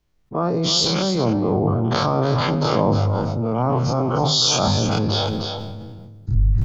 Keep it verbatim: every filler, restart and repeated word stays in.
Mae rhai o'n nhw yn cael eu hydrodd yn yr ardal gorsaf hefyd.